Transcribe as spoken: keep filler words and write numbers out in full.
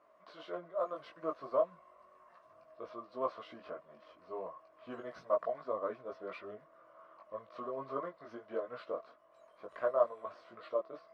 zwischen irgendeinem anderen Spieler zusammen. Das, sowas verstehe ich halt nicht. So, hier wenigstens mal Bronze erreichen, das wäre schön. Und zu unserer Linken sehen wir eine Stadt. Ich habe keine Ahnung, was es für eine Stadt ist.